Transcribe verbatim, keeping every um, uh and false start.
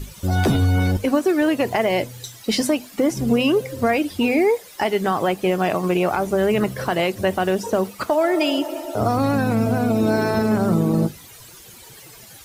It was a really good edit. It's just like this wink right here. I did not like it in my own video. I was literally gonna cut it because I thought it was so corny.